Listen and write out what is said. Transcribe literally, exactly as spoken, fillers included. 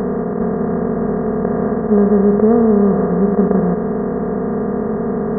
назови первую в алфавитном порядке